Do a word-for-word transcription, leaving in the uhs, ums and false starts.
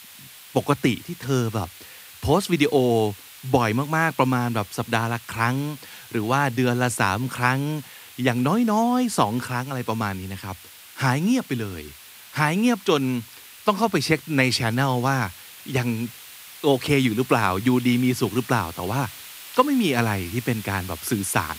ปกติที่เธอแบบโพสต์วิดีโอบ่อยมากๆประมาณแบบสัปดาห์ละครั้งหรือว่าเดือนละสามครั้งอย่างน้อยๆสองครั้งอะไรประมาณนี้นะครับหายเงียบไปเลยหายเงียบจนต้องเข้าไปเช็คใน channel ว่ายังโอเคอยู่หรือเปล่าอยู่ดีมีสุขหรือเปล่าแต่ว่าก็ไม่มีอะไรที่เป็นการแบบสื่อสาร